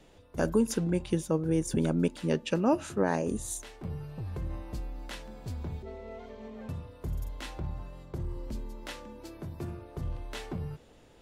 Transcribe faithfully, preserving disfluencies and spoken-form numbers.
You're going to make use of it when you're making your jollof rice.